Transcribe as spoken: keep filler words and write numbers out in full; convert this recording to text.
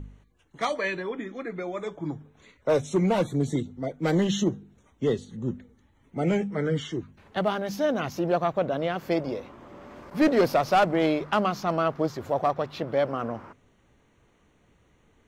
How were they? What did what did they want to know? Uh, some nice, me see. My my name shoe. Yes, good. My name my name shoe. Eba na say na si bi akwa dani afedie. Videos asabre ama sama post for akwa chi be ma no.